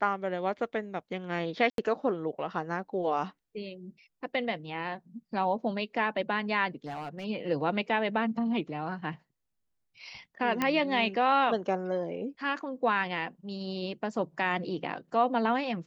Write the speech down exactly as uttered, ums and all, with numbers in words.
ตามไปเลยว่าจะเป็นแบบยังไง แค่คิดก็ขนลุกแล้วค่ะ น่ากลัว จริง ถ้าเป็นแบบเนี้ย เราก็คงไม่กล้าไปบ้านญาติอีกแล้วอะ ไม่ หรือว่าไม่กล้าไปบ้านป้าอีกแล้วอะค่ะ คอื่ะ ถ้ายังไงม ก็ เหมือนกันเลย ถ้าคุณกวางอะมีประสบการณ์อีกอะ ก็มาเล่าให้แอม